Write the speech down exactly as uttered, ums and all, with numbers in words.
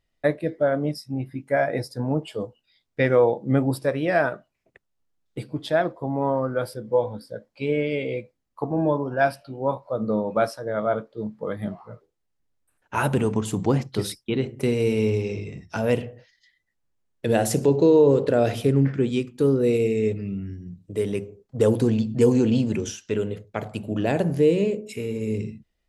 Que para mí significa este mucho, pero me gustaría escuchar cómo lo haces vos, o sea, qué, cómo modulas tu voz cuando vas a grabar tú, por ejemplo. Ah, pero por supuesto, si quieres te... A ver, hace poco trabajé en un proyecto de, mm, de, lec- de, audioli- de audiolibros, pero en particular de, eh,